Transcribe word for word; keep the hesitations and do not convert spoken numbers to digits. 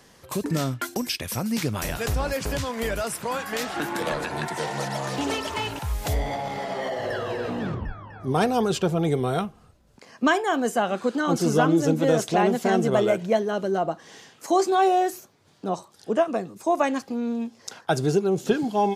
Kuttner und Stefan Niggemeier. Eine tolle Stimmung hier, das freut mich. Mein Name ist Stefan Niggemeier. Mein Name ist Sarah Kuttner und, und zusammen, zusammen sind wir das kleine Fernsehballett. Ja, laber, laber. Frohes Neues noch, oder? Frohe Weihnachten. Also wir sind im Filmraum